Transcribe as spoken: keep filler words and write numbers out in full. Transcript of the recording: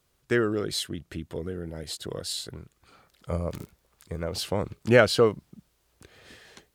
they were really sweet people. They were nice to us, and um, and that was fun. Yeah, so